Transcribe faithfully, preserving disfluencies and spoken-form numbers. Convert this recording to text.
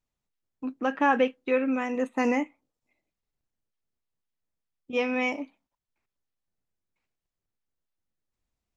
Mutlaka bekliyorum ben de seni. Yemeğe.